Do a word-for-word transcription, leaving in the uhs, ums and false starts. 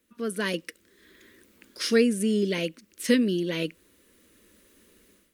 was like crazy, like to me, like